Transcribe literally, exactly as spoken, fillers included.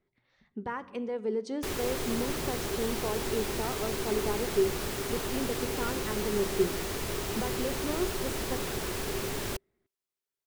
Back in their villages, there is no such thing called ekta or solidarity between the Kisan and the Murti. But listeners, this